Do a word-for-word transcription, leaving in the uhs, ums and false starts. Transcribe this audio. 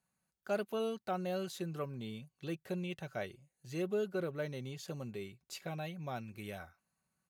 Carpel tunnel सिन्ड्रमनि लैखोननि थाखाय जेबो गोरोबलायनायनि सोमोन्दै थिखानाय मान गैया।